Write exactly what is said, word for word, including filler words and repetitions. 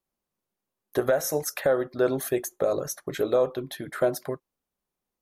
The vessels carried little fixed ballast, which allowed them to transport